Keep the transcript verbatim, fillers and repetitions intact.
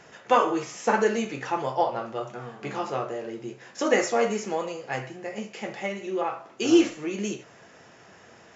but we suddenly become a odd number because of that lady. So that's why this morning I think that eh can pair you up if really